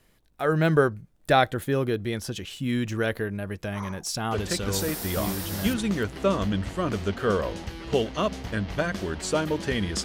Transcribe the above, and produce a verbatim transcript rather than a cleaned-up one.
I remember Doctor Feelgood being such a huge record and everything, and it sounded so huge. Take the safety off using your thumb in front of the curl. Pull up and backward simultaneously.